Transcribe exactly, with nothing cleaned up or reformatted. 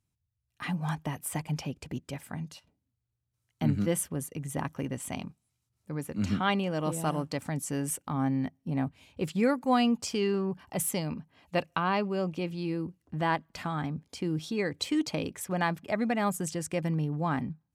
I want that second take to be different. And mm-hmm. this was exactly the same. There was a mm-hmm. tiny little yeah. subtle differences on, you know, if you're going to assume that I will give you that time to hear two takes when I've everybody else has just given me one,